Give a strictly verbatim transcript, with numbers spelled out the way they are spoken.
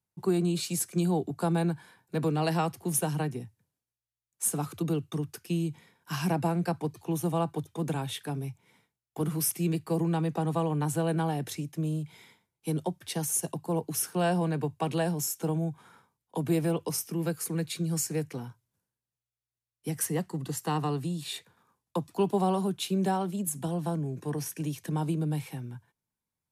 spokojenější s knihou u kamen nebo na lehátku v zahradě. Svah tu byl prudký a hrabánka podkluzovala pod podrážkami. Pod hustými korunami panovalo nazelenalé přítmí, jen občas se okolo uschlého nebo padlého stromu objevil ostrůvek slunečního světla. Jak se Jakub dostával výš, obklopovalo ho čím dál víc balvanů porostlých tmavým mechem.